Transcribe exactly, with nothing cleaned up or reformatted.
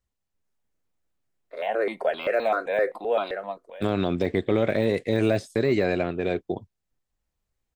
Mierda, ¿y cuál era la bandera de Cuba? Yo no me acuerdo. No, no, ¿de qué color es, es la estrella de la bandera de Cuba?